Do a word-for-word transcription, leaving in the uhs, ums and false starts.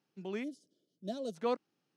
beliefs. Now let's go to